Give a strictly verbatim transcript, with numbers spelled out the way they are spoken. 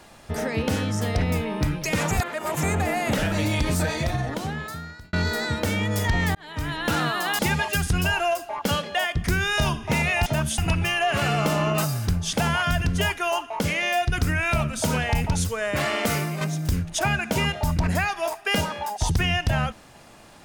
Crazy. Let me hear you say it. Give me just a little of that cool air. Steps in the middle. Slide and jiggle in the groove. The swing, the sways. Trying to get and have a fit. Spin out.